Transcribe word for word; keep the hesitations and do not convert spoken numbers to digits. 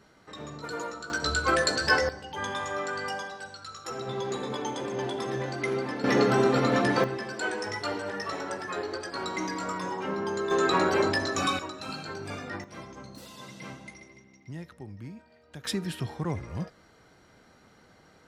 Μια εκπομπή ταξίδι στο χρόνο